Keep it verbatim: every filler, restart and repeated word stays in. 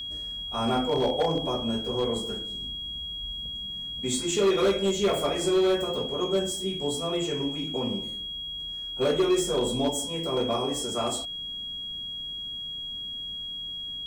A na koho on padne, toho rozdrtí. Když slyšeli velekněží a farizeové tato podobenství, poznali, že mluví o nich. Hleděli se ho zmocnit, ale báli se zástupu.